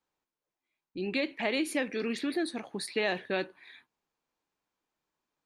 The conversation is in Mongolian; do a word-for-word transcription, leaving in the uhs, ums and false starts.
Ингээд Парис явж үргэлжлүүлэн сурах хүслээ орхиод